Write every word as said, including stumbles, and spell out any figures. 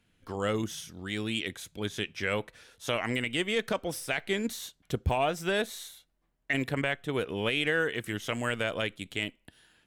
gross, really explicit joke. So I'm going to give you a couple seconds to pause this and come back to it later if you're somewhere that like you can't